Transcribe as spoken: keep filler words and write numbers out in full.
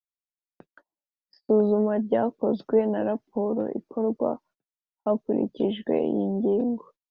Isuzuma ryakozwe na raporo ikorwa hakurikijwe iyi ngingo